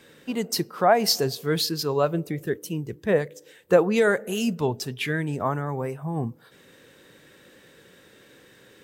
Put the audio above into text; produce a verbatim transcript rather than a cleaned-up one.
to Christ, as verses eleven through thirteen depict, that we are able to journey on our way home.